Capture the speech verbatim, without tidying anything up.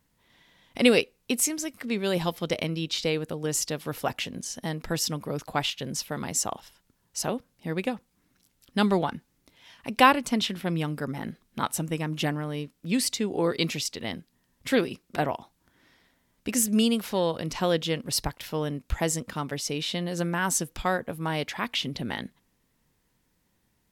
Anyway, it seems like it could be really helpful to end each day with a list of reflections and personal growth questions for myself. So here we go. Number one, I got attention from younger men, not something I'm generally used to or interested in, truly at all. Because meaningful, intelligent, respectful, and present conversation is a massive part of my attraction to men.